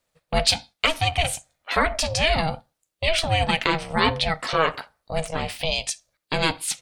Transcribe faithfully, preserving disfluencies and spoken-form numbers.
which I think is hard to do. Usually, like, I've rubbed your cock with my feet, and that's